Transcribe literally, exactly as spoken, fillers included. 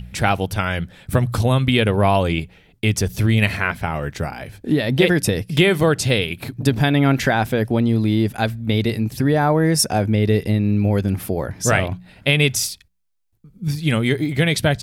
travel time from Columbia to Raleigh, it's a three and a half hour drive. Yeah, give it, or take. Give or take. Depending on traffic, when you leave, I've made it in three hours. I've made it in more than four. So. Right. And it's, you know, you're, you're going to expect